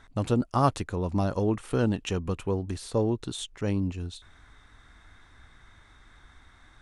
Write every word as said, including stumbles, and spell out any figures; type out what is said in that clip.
Not an article of my old furniture but will be sold to strangers.